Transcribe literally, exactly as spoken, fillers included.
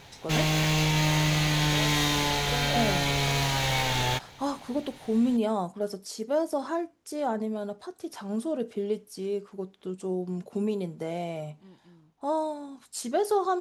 어. 아, 그것도 고민이야. 그래서 집에서 할지 아니면 파티 장소를 빌릴지 그것도 좀 고민인데. 음, 음. 아, 집에서